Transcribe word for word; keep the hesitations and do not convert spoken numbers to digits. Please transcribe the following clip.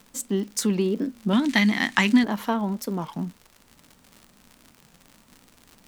zu leben, deine eigenen Erfahrungen zu machen.